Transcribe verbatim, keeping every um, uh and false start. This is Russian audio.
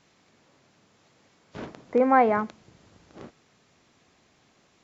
ты моя